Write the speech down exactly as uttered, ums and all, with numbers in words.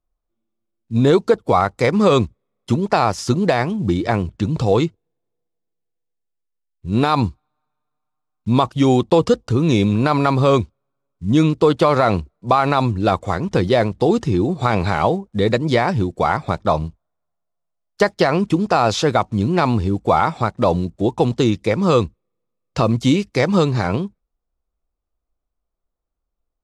Nếu kết quả kém hơn, chúng ta xứng đáng bị ăn trứng thối. năm. Mặc dù tôi thích thử nghiệm năm năm hơn, nhưng tôi cho rằng ba năm là khoảng thời gian tối thiểu hoàn hảo để đánh giá hiệu quả hoạt động. Chắc chắn chúng ta sẽ gặp những năm hiệu quả hoạt động của công ty kém hơn, thậm chí kém hơn hẳn.